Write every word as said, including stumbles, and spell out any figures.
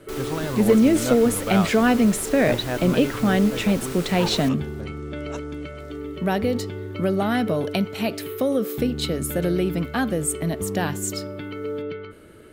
There's a new force and driving spirit in equine transportation. Rugged, reliable and packed full of features that are leaving others in its dust.